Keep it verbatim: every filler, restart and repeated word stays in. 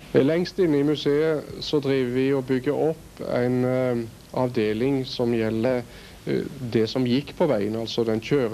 Längst inne i museet så driver vi och bygger upp en uh, avdeling som gäller uh, det som gick på vägen, alltså den kör